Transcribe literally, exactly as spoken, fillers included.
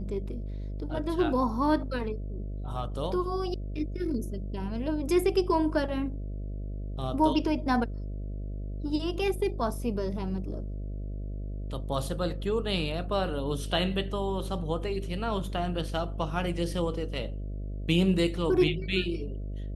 रहते थे, तो मतलब वो अच्छा। बहुत बड़े थे। हाँ तो। तो वो ये कैसे हो सकता है, मतलब जैसे कि कुंभकर्ण, हाँ वो तो। भी तो इतना बड़ा, ये कैसे पॉसिबल है मतलब। तो पॉसिबल क्यों नहीं है, पर उस टाइम पे तो सब होते ही थे ना, उस टाइम पे सब पहाड़ी जैसे होते थे। भीम देख लो, और भीम इतने भी। बड़े